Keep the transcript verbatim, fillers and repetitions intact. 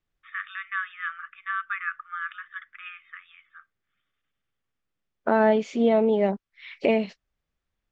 pasarlo en Navidad, más que nada para acomodar la sorpresa y eso. Ay, sí, amiga.